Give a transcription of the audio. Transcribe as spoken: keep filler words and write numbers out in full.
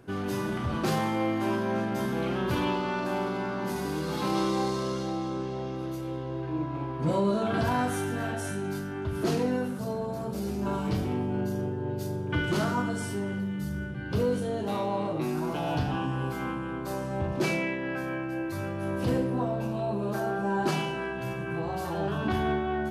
Oh, the last taxi, fear for the night, promising, is it all right? Pick one more of that.